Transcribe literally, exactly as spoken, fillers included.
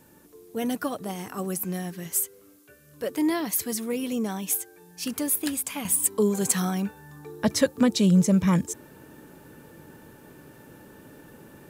When I got there, I was nervous. But the nurse was really nice. She does these tests all the time. I took my jeans and pants